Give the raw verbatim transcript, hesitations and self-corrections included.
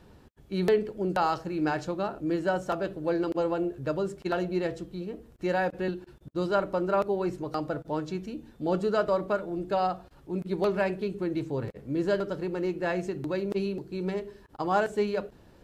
Event उनका आखिरी match होगा। मिर्जा साबिक वर्ल्ड नंबर वन डबल्स खिलाड़ी भी रह चुकी हैं। तेरह अप्रैल दो हज़ार पंद्रह को वो इस मकाम पर पहुंची थी। मौजूदा तौर पर उनका उनकी वर्ल्ड रैंकिंग चौबीस है। मिर्जा जो तकरीबन एक दहाई से दुबई में ही मुकीम है, अमारत से ही